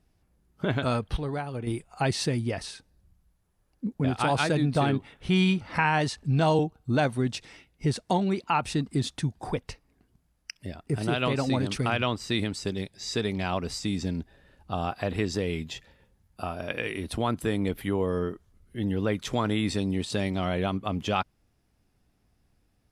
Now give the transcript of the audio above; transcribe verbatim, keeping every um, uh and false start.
uh, plurality, I say yes. When yeah, it's all I, said I and done, too. He has no leverage. His only option is to quit. Yeah, if, and if I don't they don't see want him, to train. I don't see him sitting sitting out a season uh, at his age. Uh, it's one thing if you're in your late twenties and you're saying, "All right, I'm I'm jock."